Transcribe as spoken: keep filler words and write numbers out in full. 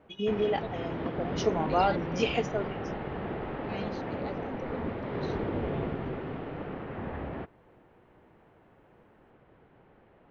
اتنين ليه لأ يعني ممكن يمشوا مع بعض، دي حصة ودي حصة. ماشي الأساتذة ماشي.